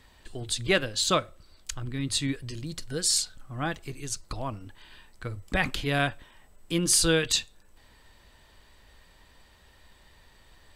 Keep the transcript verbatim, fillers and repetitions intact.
altogether. So I'm going to delete this. All right, it is gone. Go back here, insert,